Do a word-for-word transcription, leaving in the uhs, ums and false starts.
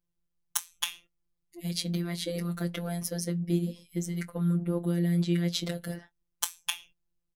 Ekidiba kiri wakati w'ensozi ebbiri eziriko omuddo ogwa langi ya kiragala.